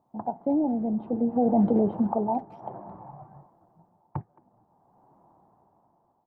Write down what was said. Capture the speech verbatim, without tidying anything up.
buffing, and eventually her ventilation collapsed.